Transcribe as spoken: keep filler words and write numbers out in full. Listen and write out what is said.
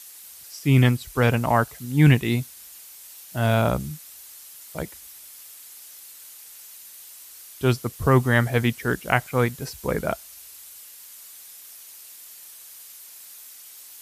seen and spread in our community. Um, like, does the program Heavy Church actually display that?